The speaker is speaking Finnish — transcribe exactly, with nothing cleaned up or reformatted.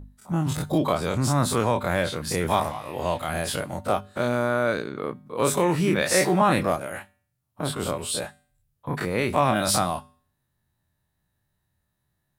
Mä en muista kuka se oli. Mä sanoin, että se oli Håkan Hellström. Se ei varmaan ollut Håkan Hellström, mutta... Öö, olisiko ollut Hives? Ei kun Money Brother. Olisiko se ollut se? Okei. Okay. Paha mennä sanoa.